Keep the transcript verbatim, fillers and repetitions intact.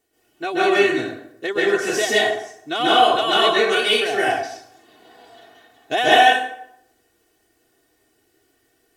No, no wait a minute. They were, they were cassettes. No, no, no, no, they, they were eight tracks. That,